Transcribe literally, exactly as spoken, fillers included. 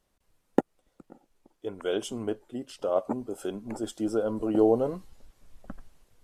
In welchen Mitgliedstaaten befinden sich diese Embryonen?